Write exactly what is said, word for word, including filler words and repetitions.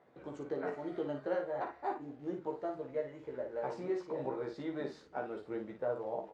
Con su telefonito de entrada, no importando, ya le dije la... la Así es como recibes a nuestro invitado.